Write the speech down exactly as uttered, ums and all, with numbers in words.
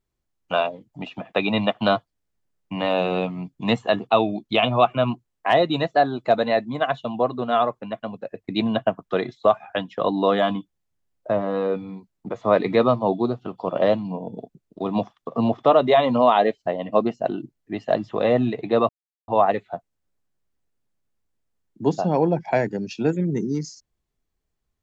احنا مش محتاجين ان احنا ن- نسأل، او يعني هو احنا عادي نسأل كبني ادمين عشان برضو نعرف ان احنا متأكدين ان احنا في الطريق الصح ان شاء الله يعني. أم، بس هو الإجابة موجودة في القرآن، والمفترض يعني ان هو عارفها، يعني هو بيسأل بيسأل سؤال إجابة هو عارفها. بص هقول لك حاجة، مش لازم نقيس